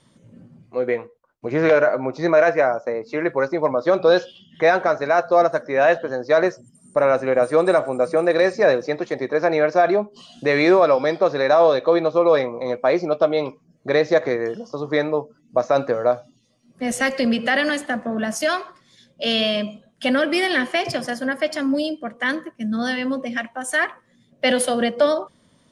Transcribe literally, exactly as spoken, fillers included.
Muy bien. Muchísimas, muchísimas gracias, eh, Shirley, por esta información. Entonces, quedan canceladas todas las actividades presenciales para la celebración de la Fundación de Grecia del ciento ochenta y tres aniversario, debido al aumento acelerado de COVID, no solo en, en el país, sino también Grecia, que lo está sufriendo bastante, ¿verdad? Exacto, invitar a nuestra población eh, que no olviden la fecha, o sea, es una fecha muy importante que no debemos dejar pasar, pero sobre todo